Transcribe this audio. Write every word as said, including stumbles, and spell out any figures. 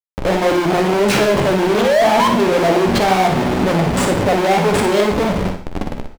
como el movimiento feminista y de la lucha de las sexualidades disidentes,